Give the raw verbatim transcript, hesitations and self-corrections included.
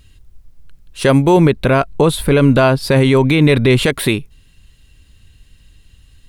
ਸ਼ੰਭੂ ਮਿਤਰਾ ਉਸ ਫਿਲਮ ਦਾ ਸਹਿਯੋਗੀ ਨਿਰਦੇਸ਼ਕ ਸੀ.